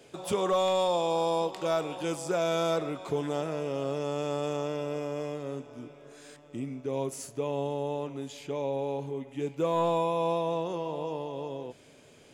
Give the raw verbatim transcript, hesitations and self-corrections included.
تو را غرق زر کند این داستان شاه و گدا.